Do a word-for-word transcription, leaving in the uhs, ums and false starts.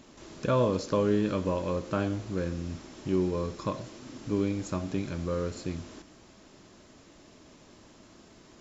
tell a story about a time when you were caught doing something embarrassing